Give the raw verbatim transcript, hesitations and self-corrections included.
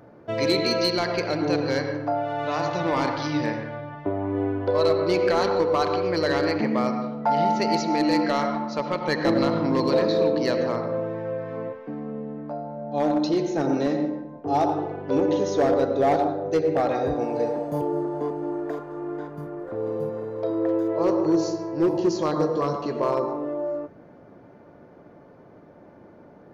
गिरिडीह जिला के अंतर्गत राजधनवार की है और अपनी कार को पार्किंग में लगाने के बाद यहीं से इस मेले का सफर तय करना हम लोगों ने शुरू किया था। और ठीक सामने आप मुख्य स्वागत द्वार देख पा रहे होंगे और उस मुख्य स्वागत द्वार के बाद